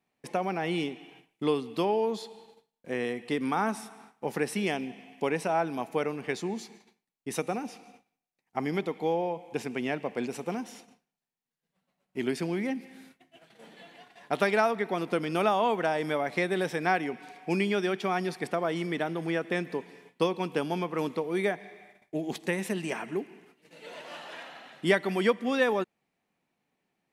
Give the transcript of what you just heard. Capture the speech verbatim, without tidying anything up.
estaban ahí, los dos eh, que más ofrecían por esa alma fueron Jesús y Satanás. A mí me tocó desempeñar el papel de Satanás y lo hice muy bien. A tal grado que cuando terminó la obra y me bajé del escenario, un niño de ocho años que estaba ahí mirando muy atento, todo con temor, me preguntó: oiga, ¿usted es el diablo? Y ya como yo pude